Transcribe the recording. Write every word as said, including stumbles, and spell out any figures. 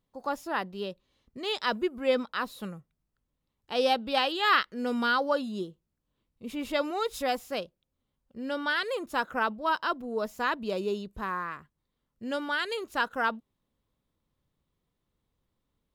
kokosrade ne abibrem asono eye biaye a noma wo yie nhwehwemu kire se noma ne ntakraboa abu wo saa biaye yi paa noma ne ntakrabo